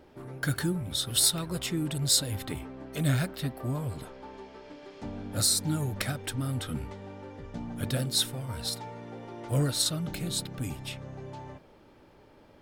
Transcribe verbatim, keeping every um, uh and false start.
Cocoons of solitude and safety in a hectic world. A snow-capped mountain, a dense forest, or a sun-kissed beach.